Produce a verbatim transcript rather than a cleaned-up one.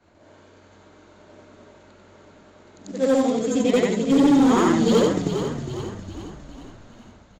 Кто тебя принимает?